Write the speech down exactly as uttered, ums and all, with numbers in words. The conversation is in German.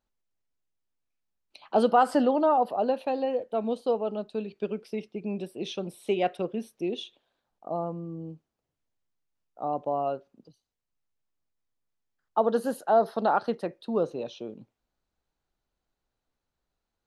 Also Barcelona auf alle Fälle, da musst du aber natürlich berücksichtigen, das ist schon sehr touristisch. Ähm, aber, das, aber das ist äh, von der Architektur sehr schön.